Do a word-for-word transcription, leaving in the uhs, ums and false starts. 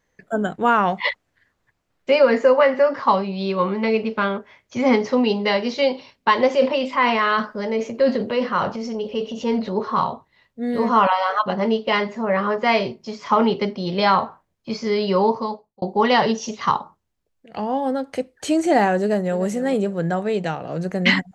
真的，哇哦，所以我说万州烤鱼，我们那个地方其实很出名的，就是把那些配菜啊和那些都准备好，就是你可以提前煮好，煮嗯好了，然后把它沥干之后，然后再就是炒你的底料，就是油和火锅料一起炒。哦，那可听起来我就感觉我现在已经闻到味道了，我就感觉还